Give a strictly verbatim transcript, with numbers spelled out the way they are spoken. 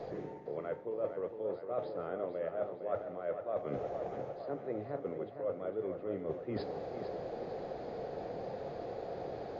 But when I pulled up for a full stop sign only a half a block from my apartment, something happened which brought my little dream of peace.